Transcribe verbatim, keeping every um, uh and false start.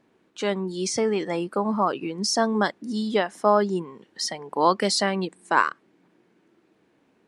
盡以色列理工學院生物醫藥科研成果嘅商業化